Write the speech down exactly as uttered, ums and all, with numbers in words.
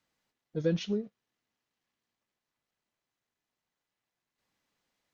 eventually